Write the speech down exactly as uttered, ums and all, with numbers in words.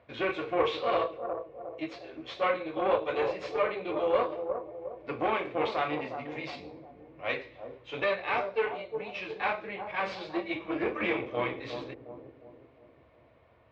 exerts a force up, it's starting to go up, but as it's starting to go up, the Boring force on it is decreasing, right? So then after it reaches, after it passes the equilibrium point, this is the